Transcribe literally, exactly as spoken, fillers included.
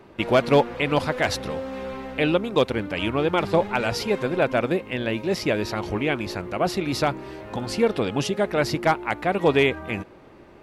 veinticuatro en Ojacastro. El domingo treinta y uno de marzo a las siete de la tarde en la iglesia de San Julián y Santa Basilisa, concierto de música clásica a cargo de